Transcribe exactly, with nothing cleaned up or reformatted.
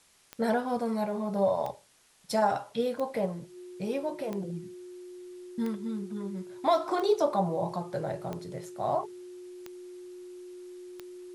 なるほど、なるほど。じゃあ、英語圏、英語圏でいる。うん、うん、うん。うんまあ、国とかも分かってない感じですか？